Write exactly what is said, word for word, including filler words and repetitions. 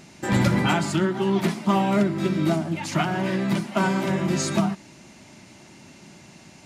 I circled the parking lot trying to find a spot.